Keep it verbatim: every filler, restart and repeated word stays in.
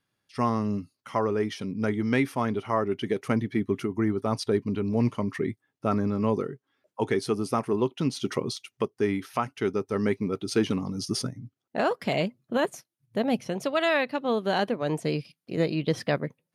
strong correlation. Now, you may find it harder to get twenty people to agree with that statement in one country than in another. Okay, so there's that reluctance to trust, but the factor that they're making that decision on is the same. Okay, well, that's that makes sense. So what are a couple of the other ones that you, that you discovered?